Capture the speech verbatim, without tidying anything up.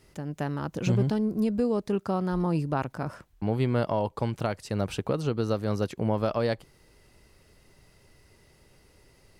ten temat, żeby mhm. to nie było tylko na moich barkach. Mówimy o kontrakcie na przykład, żeby zawiązać umowę, o jak